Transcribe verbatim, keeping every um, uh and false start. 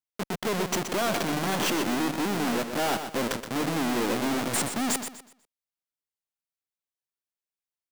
таке відчуття, що наче людина, яка от хворіє на пацифіст,